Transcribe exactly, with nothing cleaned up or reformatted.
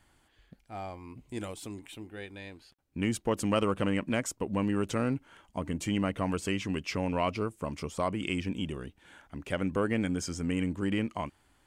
Um, you know, some some great names. News, sports, and weather are coming up next, but when we return, I'll continue my conversation with Sean Roger from Trosabi Asian Eatery. I'm Kevin Bergen, and this is The Main Ingredient on